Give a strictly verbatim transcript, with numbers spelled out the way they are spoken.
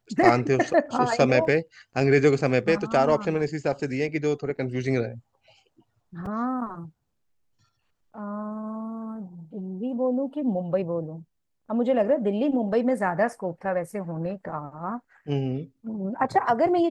स्थान थे उस, उस आई नो। समय पे, अंग्रेजों के समय पे। तो चारों ऑप्शन हाँ मैंने इसी हिसाब से दिए हैं कि जो थोड़े कंफ्यूजिंग रहे। हाँ। आ, दिल्ली बोलूं कि मुंबई बोलूं? अब मुझे लग रहा है दिल्ली मुंबई में ज्यादा स्कोप था वैसे होने का। हम्म। हम्म, अच्छा अगर मैं ये